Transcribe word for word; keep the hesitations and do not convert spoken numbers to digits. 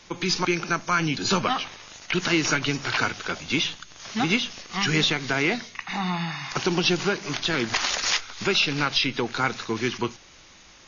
pisma, piękna pani. Zobacz, no. Tutaj jest zagięta kartka, widzisz? No. Widzisz? Czujesz, jak daje? A to może we... Czekaj, weź się natrzyj tą kartką, wiesz, bo